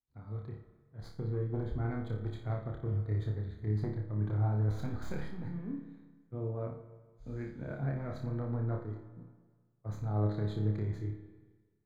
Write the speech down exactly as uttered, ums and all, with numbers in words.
állati eszköz végül, és már nem csak bicskákat, konyhakéseket is készítek, amit a háziasszonyok szeretnek. Mm-hmm. Szóval én azt mondom, hogy napi használatra is ugye készít